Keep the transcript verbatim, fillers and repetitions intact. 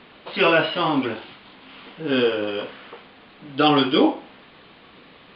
On tire la sangle euh, dans le dos.